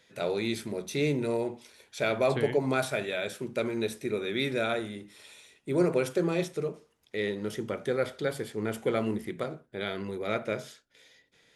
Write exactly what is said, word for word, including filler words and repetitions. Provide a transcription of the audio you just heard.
taoísmo chino, o sea, va un Sí, poco más allá, es un, también un estilo de vida y, y bueno, pues este maestro eh, nos impartía las clases en una escuela municipal, eran muy baratas,